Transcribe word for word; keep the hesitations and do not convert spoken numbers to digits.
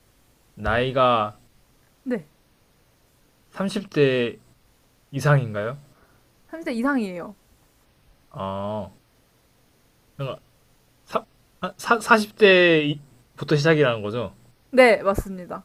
나이가 네. 삼십 대 이상인가요? 삼십 대 이상이에요. 어, 그러니까 사, 아, 사, 사십 대부터 시작이라는 거죠? 네, 맞습니다.